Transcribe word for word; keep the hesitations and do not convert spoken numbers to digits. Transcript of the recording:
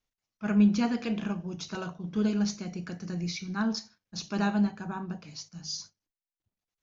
Per mitjà d'aquest rebuig de la cultura i l'estètica tradicionals esperaven acabar amb aquestes.